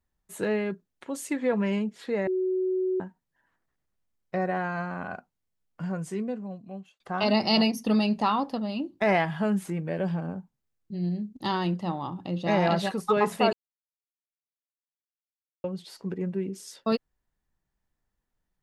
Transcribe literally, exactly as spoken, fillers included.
É, possivelmente é- era Hans Zimmer, vamos, vamos chutar? Era, era Não. instrumental também? É, Hans Zimmer, aham. Hum. Ah, então, ó, é É, eu já, já acho que os é dois uma fazemos descobrindo isso.